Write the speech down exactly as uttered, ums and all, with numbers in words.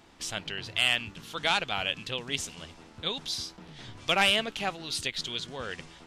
hunters and forgot about it until recently. Oops. But I am a Cavalier who sticks to his word.